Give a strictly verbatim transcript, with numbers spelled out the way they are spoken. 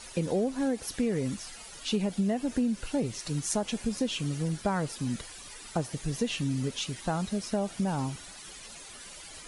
In all her experience, she had never been placed in such a position of embarrassment as the position in which she found herself now.